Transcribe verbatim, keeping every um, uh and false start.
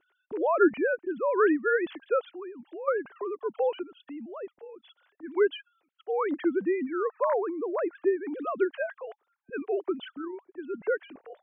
The water jet is already very successfully employed for the propulsion of steam lifeboats, in which, owing to the danger of fouling the life-saving and other tackle, an open screw is objectionable.